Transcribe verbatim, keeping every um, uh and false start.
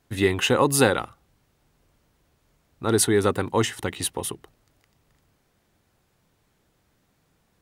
większe od zera. Narysuję zatem oś w taki sposób.